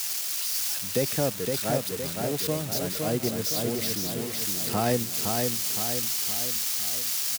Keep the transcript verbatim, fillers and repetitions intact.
Becker betreibt in Hannover sein eigenes Tonstudio. Time, time, time, time, time.